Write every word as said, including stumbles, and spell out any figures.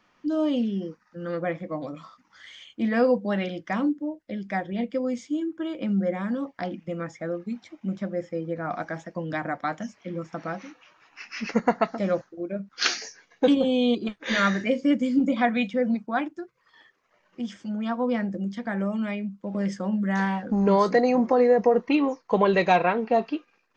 y no me parece cómodo. Y luego por el campo, el carrier que voy siempre, en verano hay demasiados bichos. Muchas veces he llegado a casa con garrapatas en los zapatos, te lo juro. Y, y no me apetece dejar bichos en mi cuarto. Y muy agobiante, mucha calor, no hay un poco de sombra. No ¿No sé. tenéis un polideportivo como el de Carranque aquí?